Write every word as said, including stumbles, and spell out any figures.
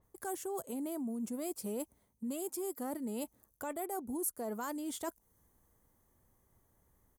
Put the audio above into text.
કશું એને મૂંઝવે છે ને જે ઘરને કડડભૂસ કરવાની શક્તિ